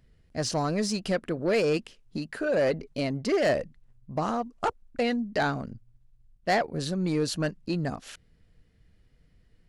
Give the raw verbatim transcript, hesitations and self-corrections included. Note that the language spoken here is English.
As long as he kept awake, he could, and did, bob up and down. That was amusement enough.